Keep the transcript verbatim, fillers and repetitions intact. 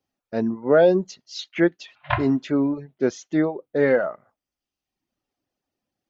and went straight into the still air.